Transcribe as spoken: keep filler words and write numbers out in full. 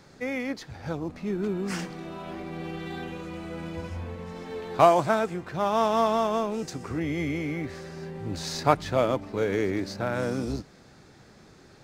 To help you. How have you come to grief in such a place as